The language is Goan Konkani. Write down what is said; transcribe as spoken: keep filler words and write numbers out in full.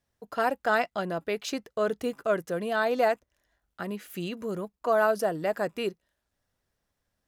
मुखार कांय अनपेक्षीत अर्थीक अडचणी आयल्यात आनी फी भरूंक कळाव जाल्लेखातीर